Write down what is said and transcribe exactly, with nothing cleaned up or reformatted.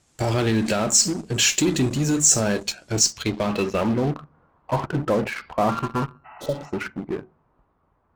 Parallel dazu entsteht in dieser Zeit als private Sammlung auch der deutschsprachige Prozessispiegel.